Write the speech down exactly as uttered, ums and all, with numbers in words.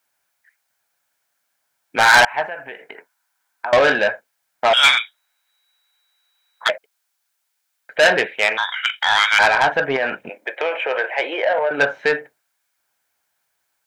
ما على حسب. هقول لك مختلف يعني، على حسب هي بتنشر الحقيقة ولا الصدق.